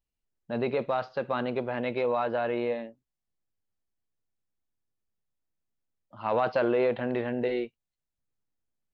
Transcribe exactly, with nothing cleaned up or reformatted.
नदी के पास से पानी के बहने की आवाज आ रही है। हवा चल रही है ठंडी ठंडी।